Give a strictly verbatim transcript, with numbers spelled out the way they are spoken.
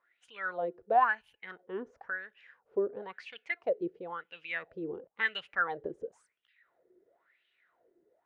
like Beth and ask her for an extra ticket if you want the V I P one. End of parenthesis.